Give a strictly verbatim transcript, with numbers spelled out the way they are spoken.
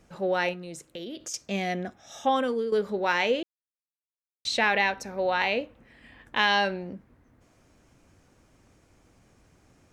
Hawaii News eight in Honolulu, Hawaii. Shout out to Hawaii. Um,